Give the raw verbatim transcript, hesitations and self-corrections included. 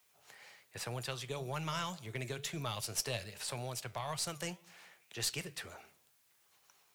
If someone tells you to go one mile, you're going to go two miles instead. If someone wants to borrow something, just give it to them.